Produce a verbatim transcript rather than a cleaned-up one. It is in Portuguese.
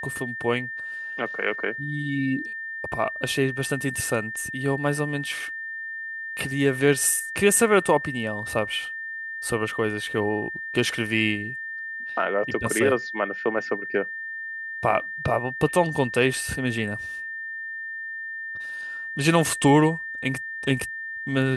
que o filme põe. Ok, ok. E opá, achei bastante interessante. E eu mais ou menos queria ver se. Queria saber a tua opinião, sabes? Sobre as coisas que eu, que eu escrevi Ah, agora e estou pensei. curioso, mano. O filme é sobre o quê? Pá, pá, vou- para dar um contexto, imagina. Imagina um futuro em que, em que